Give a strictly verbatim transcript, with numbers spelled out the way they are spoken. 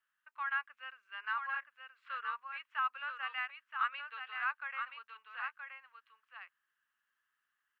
कोणाक जर जनावर जर सोरोपी चाबलो जाल्यार आमी दोतोरा कडेन दोतोरा कडेन वचूंक जाय.